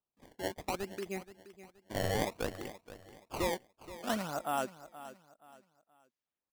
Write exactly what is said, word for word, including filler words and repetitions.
Happy to be here. Uh, thank you. Uh, uh, uh,